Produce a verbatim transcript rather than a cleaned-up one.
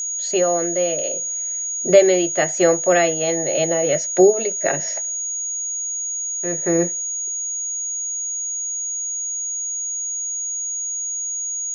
opción de, de meditación por ahí en, en áreas públicas. Ujú.